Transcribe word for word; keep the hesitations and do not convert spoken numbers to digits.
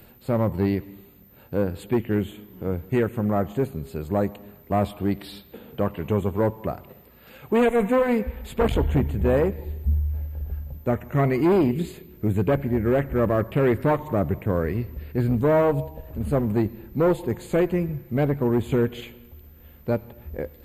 some of the uh, speakers uh, here from large distances, like last week's Doctor Joseph Rotblat. We have a very special treat today. Doctor Connie Eaves, who's the Deputy Director of our Terry Fox Laboratory, is involved in some of the most exciting medical research that uh,